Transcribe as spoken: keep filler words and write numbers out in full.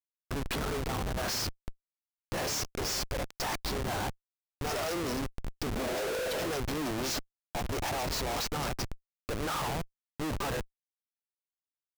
preparing all of us. This is spectacular. Not only did we get interviews of the adults last night, but now we've got a